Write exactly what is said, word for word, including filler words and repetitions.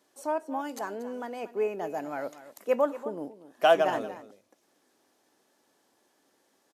সত মই গান মানে একোৱেই নাজানো আৰু কেৱল শুনো কাৰ গান